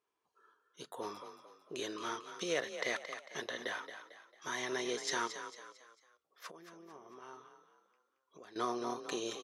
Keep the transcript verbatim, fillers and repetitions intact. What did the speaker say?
i kom gin ma pire tek adada ma en aye cam. Pwonyo ngö ma wanongo kï